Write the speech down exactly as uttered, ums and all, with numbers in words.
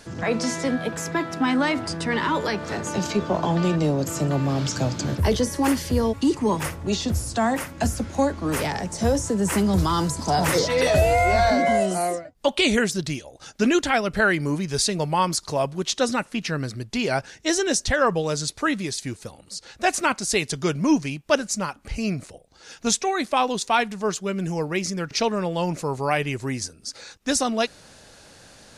I just didn't expect my life to turn out like this. If people only knew what single moms go through. I just want to feel equal. We should start a support group. Yeah, a toast to the Single Moms Club. Oh, shit. Yes. All right. Okay, here's the deal. The new Tyler Perry movie, The Single Moms Club, which does not feature him as Medea, isn't as terrible as his previous few films. That's not to say it's a good movie, but it's not painful. The story follows five diverse women who are raising their children alone for a variety of reasons. This unlike...